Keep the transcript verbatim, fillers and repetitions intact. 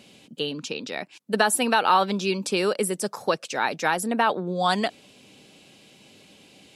game changer. The best thing about Olive and June too is it's a quick dry. Dries in about one